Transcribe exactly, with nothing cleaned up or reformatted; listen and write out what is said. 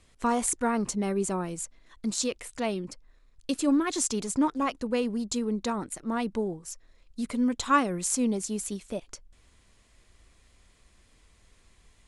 Fire sprang to Mary's eyes, and she exclaimed, "If your Majesty does not like the way we do and dance at my balls, you can retire as soon as you see fit."